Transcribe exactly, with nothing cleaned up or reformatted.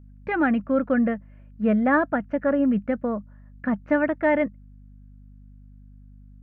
ഒറ്റ മണിക്കൂർ കൊണ്ട് എല്ലാ പച്ചക്കറിയും വിറ്റപ്പോ കച്ചവടക്കാരൻ